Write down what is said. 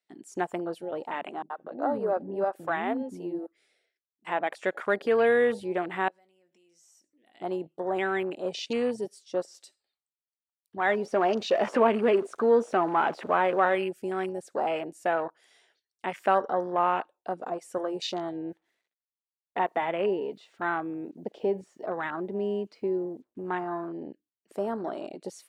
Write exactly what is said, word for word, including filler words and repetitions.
Nothing was really adding up. Like, oh, you have you have friends, you have extracurriculars, you don't have any of these any blaring issues. It's just, why are you so anxious? Why do you hate school so much? Why why are you feeling this way? And so I felt a lot of isolation at that age, from the kids around me to my own family. It just